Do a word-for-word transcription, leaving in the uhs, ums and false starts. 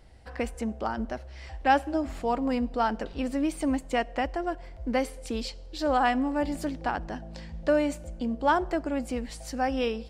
легкость имплантов, разную форму имплантов и в зависимости от этого достичь желаемого результата. То есть импланты груди в своей